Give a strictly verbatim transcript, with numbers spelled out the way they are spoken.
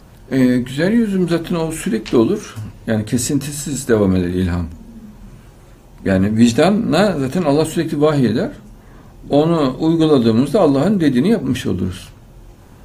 Ee, güzel yüzüm zaten o sürekli olur. Yani kesintisiz devam eder ilham. Yani vicdanla zaten Allah sürekli vahiy eder. Onu uyguladığımızda Allah'ın dediğini yapmış oluruz.